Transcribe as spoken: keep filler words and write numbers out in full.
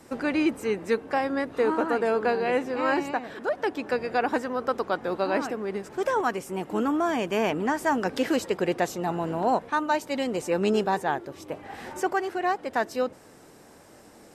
スクリーチじゅっかいめということでお伺いしました、はい、えー、どういったきっかけから始まったとかってお伺いしてもいいですか？はい、普段はですね、この前で皆さんが寄付してくれた品物を販売してるんですよ、ミニバザーとして。そこにふらって立ち寄って